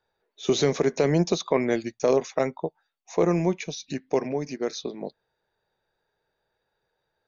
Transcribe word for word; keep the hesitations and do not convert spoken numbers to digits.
Sus enfrentamientos con el dictador Franco fueron muchos y por muy diversos motivos.